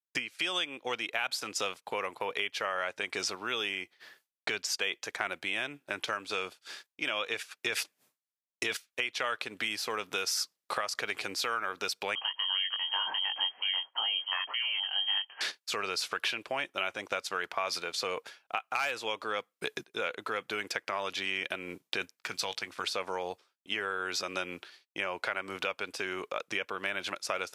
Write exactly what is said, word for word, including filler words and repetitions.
the feeling or the absence of quote unquote H R, I think, is a really good state to kind of be in, in terms of, you know, if, if, if H R can be sort of this cross-cutting concern or this blank sort of this friction point, then I think that's very positive. So I, I as well grew up, uh, grew up doing technology and did consulting for several years, and then, you know, kind of moved up into uh, the upper management side of